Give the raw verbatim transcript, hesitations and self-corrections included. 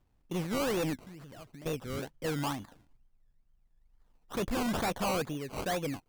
It is really in the keys of F major, A minor. So tone psychology is second